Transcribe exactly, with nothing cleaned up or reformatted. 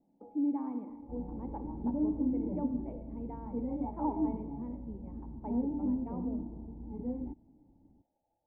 ที่ไม่ได้เนี่ยคุณสามารถจัดจัดรถคุณเป็นเที่ยวพิเศษให้ได้ถ้าออกภายในสิบห้านาทีเนี่ยค่ะไปถึงประมาณเก้าโมง